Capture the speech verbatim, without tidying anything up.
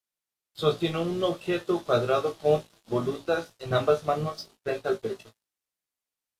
Sostiene un objeto cuadrado con volutas en ambas manos frente al pecho.